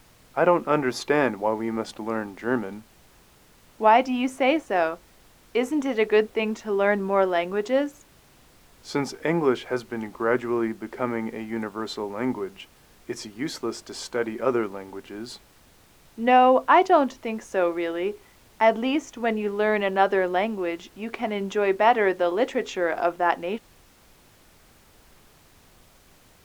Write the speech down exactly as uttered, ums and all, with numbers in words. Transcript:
I don't understand why we must learn German. Why do you say so? Isn't it a good thing to learn more languages? Since English has been gradually becoming a universal language, it's useless to study other languages. No, I don't think so, really. At least when you learn another language, you can enjoy better the literature of that nation.